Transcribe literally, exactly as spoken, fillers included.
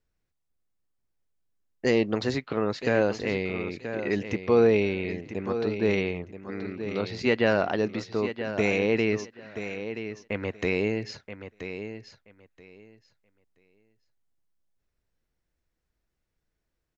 Eh, no sé si Eh, no conozcas sé si eh, conozcas el tipo eh, el de, de tipo motos de, de, de motos mm, no sé de, si haya, hayas mm, no sé si visto haya, hayas D R S, visto D R S, M T S. M T S, M T S.